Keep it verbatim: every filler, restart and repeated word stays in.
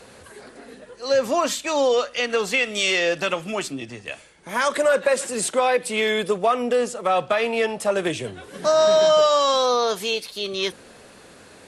What's your endorzenie darów muśni, Titia? How can I best describe to you the wonders of Albanian television? Oh, Witkin,